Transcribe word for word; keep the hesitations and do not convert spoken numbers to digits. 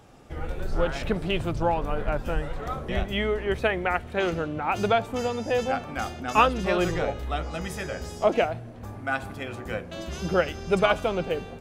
Which competes with rolls, I, I think. Yeah. You, you, you're saying mashed potatoes are not the best food on the table? No, no. no mashed potatoes are good. Let, let me say this. Okay. Mashed potatoes are good. Great. The Tough. best on the table.